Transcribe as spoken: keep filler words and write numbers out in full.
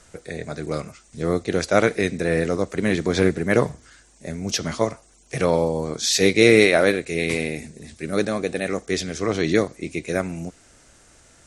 eh, matriculados. Yo quiero estar entre los dos primeros, si puede ser el primero, es mucho mejor. Pero sé que, a ver, que el primero que tengo que tener los pies en el suelo soy yo y que quedan muy...